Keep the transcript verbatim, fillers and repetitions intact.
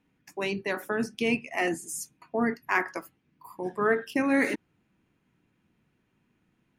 played their first gig as a support act of Cobra Killer.